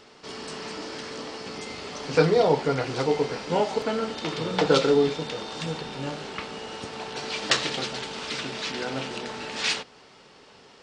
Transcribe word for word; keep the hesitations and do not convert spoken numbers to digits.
¿Esa es mía o qué onda? ¿Le saco copia? No, copia no. ¿Qué te la traigo eso? No te ponía. Aquí pasa.